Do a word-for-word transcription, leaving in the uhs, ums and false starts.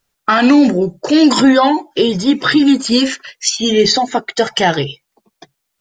Un nombre congruent est dit primitif s'il est sans facteur carré.